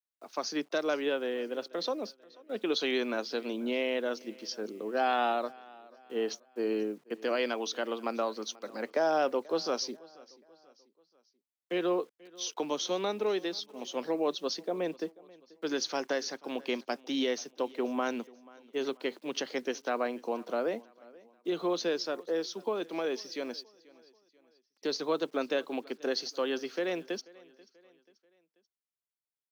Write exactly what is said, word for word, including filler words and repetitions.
a facilitar la vida de, de las personas, para que los ayuden a hacer niñeras, limpieza del hogar, este, que te vayan a buscar los mandados del supermercado, cosas así. Pero como son androides, como son robots básicamente, pues les falta esa como que empatía, ese toque humano. Y es lo que mucha gente estaba en contra de. Y el juego se desarrolla, es un juego de toma de decisiones. Entonces el juego te plantea como que tres historias diferentes.